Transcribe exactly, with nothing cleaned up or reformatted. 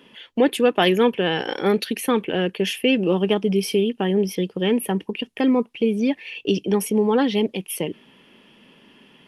Moi, tu vois, par exemple, euh, un truc simple euh, que je fais, bah, regarder des séries, par exemple des séries coréennes, ça me procure tellement de plaisir. Et dans ces moments-là, j'aime être seule.